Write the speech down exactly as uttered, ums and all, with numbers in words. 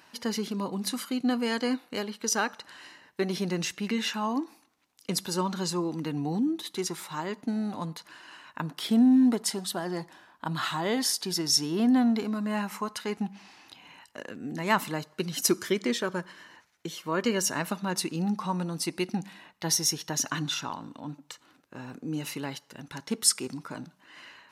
dass ich immer unzufriedener werde, ehrlich gesagt, wenn ich in den Spiegel schaue. Insbesondere so um den Mund, diese Falten und am Kinn bzw. am Hals, diese Sehnen, die immer mehr hervortreten. Äh, naja, vielleicht bin ich zu kritisch, aber ich wollte jetzt einfach mal zu Ihnen kommen und Sie bitten, dass Sie sich das anschauen und äh, mir vielleicht ein paar Tipps geben können.